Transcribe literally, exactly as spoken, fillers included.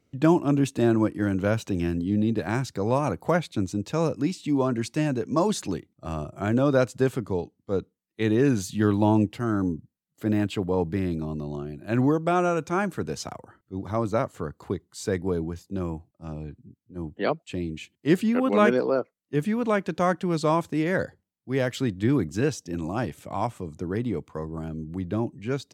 you don't understand what you're investing in, you need to ask a lot of questions until at least you understand it mostly. Uh, I know that's difficult, but it is your long-term financial well-being on the line. And we're about out of time for this hour. How is that for a quick segue with no uh, no yep. change? If you Got would like, left. if you would like to talk to us off the air, we actually do exist in life off of the radio program. We don't just